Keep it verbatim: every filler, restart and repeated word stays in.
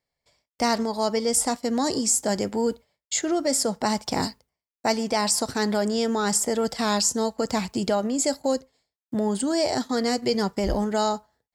در مقابل صف ما ایستاده بود، شروع به صحبت کرد، ولی در سخنرانی مؤثر و ترسناک و تهدیدآمیز خود موضوع اهانت به ناپلئون را